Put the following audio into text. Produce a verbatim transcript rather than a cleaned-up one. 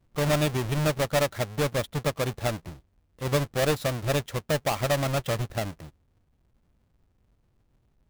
ଲୋକମାନେ ବିଭିନ୍ନ ପ୍ରକାର ଖାଦ୍ୟ ପ୍ରସ୍ତୁତ କରିଥାନ୍ତି ଏବଂ ପରେ ସନ୍ଧ୍ୟାରେ ଛୋଟ ପାହାଡ଼ମାନ ଚଢ଼ିଥାନ୍ତି।